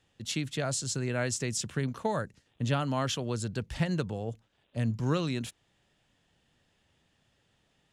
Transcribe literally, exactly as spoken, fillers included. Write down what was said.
the Chief Justice of the United States Supreme Court. And John Marshall was a dependable and brilliant